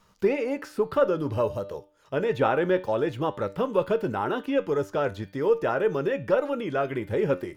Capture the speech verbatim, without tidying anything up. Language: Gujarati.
તે એક સુખદ અનુભવ હતો અને જ્યારે મેં કોલેજમાં પ્રથમ વખત નાણાકીય પુરસ્કાર જીત્યો ત્યારે મને ગર્વની લાગણી થઈ હતી.